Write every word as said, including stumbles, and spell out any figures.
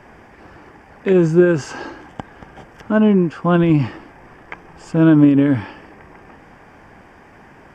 is this one hundred twenty centimeter